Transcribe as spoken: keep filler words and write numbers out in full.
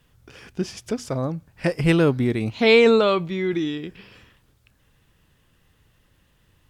Does she still sell them? H- Halo Beauty. Halo Beauty.